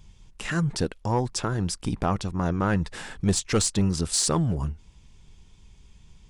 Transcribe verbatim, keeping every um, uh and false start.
can't at all times keep out of my mind mistrustings of someone.